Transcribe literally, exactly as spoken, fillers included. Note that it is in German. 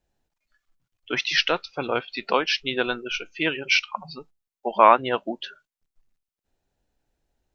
Durch die Stadt verläuft die deutsch-niederländische Ferienstraße Oranje-Route.